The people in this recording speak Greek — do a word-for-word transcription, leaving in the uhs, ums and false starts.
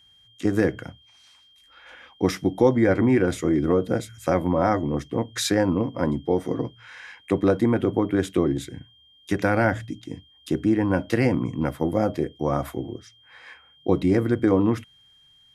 και δέκα. Ώσπου κόμπει αρμύρας ο ιδρώτας, θαύμα άγνωστο, ξένο, ανυπόφορο, το πλατή μέτωπό του εστόλισε και ταράχτηκε και πήρε να τρέμει, να φοβάται ο άφοβος, ότι έβλεπε ο νους